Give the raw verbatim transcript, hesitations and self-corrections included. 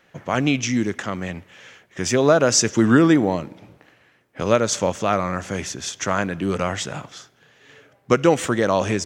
I need you to come in, because he'll let us, if we really want, he'll let us fall flat on our faces trying to do it ourselves. But don't forget all his